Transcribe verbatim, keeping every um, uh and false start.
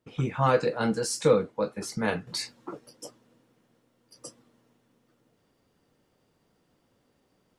He hardly understood what this meant.